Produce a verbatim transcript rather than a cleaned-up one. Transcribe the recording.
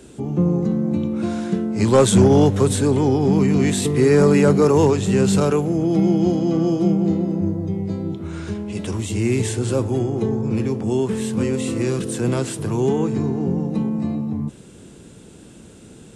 И лозу поцелую, и спел я гроздья сорву, и друзей созову, на любовь свое сердце настрою.